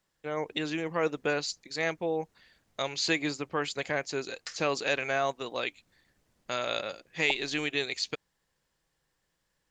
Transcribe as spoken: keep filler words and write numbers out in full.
You know, Izumi probably the best example. Um, Sig is the person that kind of says tells Ed and Al that like, uh, hey, Izumi didn't expect